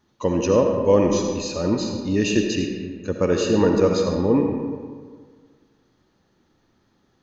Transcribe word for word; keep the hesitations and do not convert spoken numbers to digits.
com jo, bons i sants, i eixe xic, que pareixia menjar-se el món,